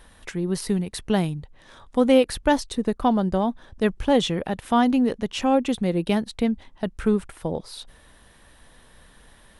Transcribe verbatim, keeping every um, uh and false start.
was soon explained, for they expressed to the commandant their pleasure at finding that the charges made against him had proved false.